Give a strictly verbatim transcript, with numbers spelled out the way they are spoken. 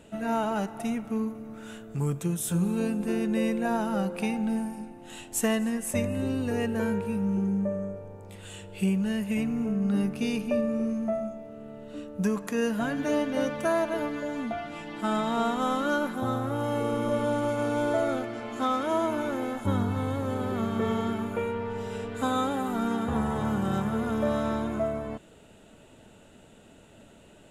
තිබු මුදු සුවඳ නෙලාගෙන සැනසිල්ල ළඟින් හින හෙන්න ගිහින් දුක හඬන තරම් ආහා